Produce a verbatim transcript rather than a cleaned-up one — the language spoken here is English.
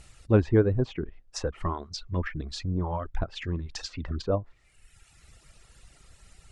"Let us hear the history," said Franz, motioning Signor Pastrini to seat himself.